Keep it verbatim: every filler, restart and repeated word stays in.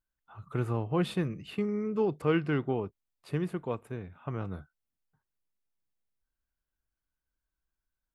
아, 그래서 훨씬 힘도 덜 들고 재밌을 것 같아, 하면은.